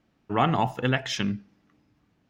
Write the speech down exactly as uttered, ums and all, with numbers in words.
runoff election.